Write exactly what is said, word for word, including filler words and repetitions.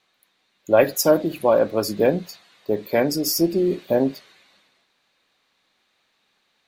Gleichzeitig war er Präsident der Kansas City and